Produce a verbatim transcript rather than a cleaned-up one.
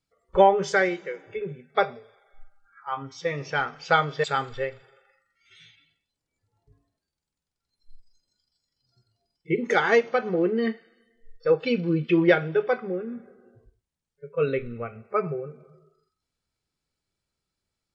江西就經已不明，喊聲三三聲三聲。點解不滿呢？有機會做人都不滿，有個靈魂不滿。